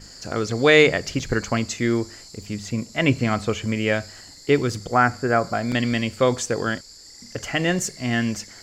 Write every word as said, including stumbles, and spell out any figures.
I was away at Teach Better twenty-two. If you've seen anything on social media, it was blasted out by many, many folks that were in attendance, and